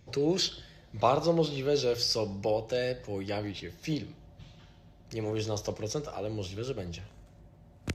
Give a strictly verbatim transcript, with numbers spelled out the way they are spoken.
Otóż bardzo możliwe, że w sobotę pojawi się film. Nie mówię, że na sto procent, ale możliwe, że będzie.